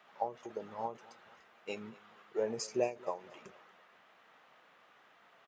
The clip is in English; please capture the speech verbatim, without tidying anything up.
or to the north in Rensselaer County.